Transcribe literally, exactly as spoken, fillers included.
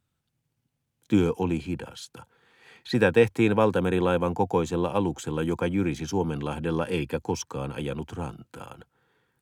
Työ oli hidasta. Sitä tehtiin valtamerilaivan kokoisella aluksella, joka jyrisi Suomenlahdella eikä koskaan ajanut rantaan.